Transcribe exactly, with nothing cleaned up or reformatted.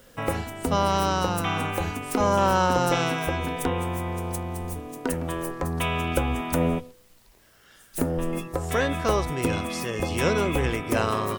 Fa, fa. Friend calls me up, says you're not really gone.